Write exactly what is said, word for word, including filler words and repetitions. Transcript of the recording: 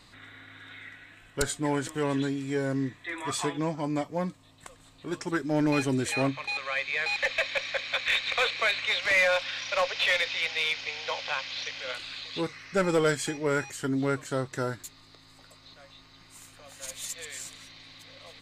Less noise on the um, the signal on that one. A little bit more noise on this one. Onto the radio. So I suppose it gives me uh, an opportunity in the evening not to have to sit with that. Well, nevertheless, it works and works okay.